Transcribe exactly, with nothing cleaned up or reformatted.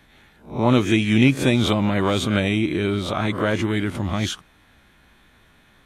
One of the unique things on my resume is I graduated from high school